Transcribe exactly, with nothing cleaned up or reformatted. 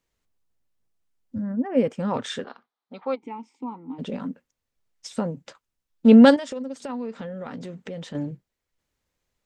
嗯，那个也挺好吃的。你会加蒜吗？这样的蒜头，你焖的时候那个蒜会很软，就变成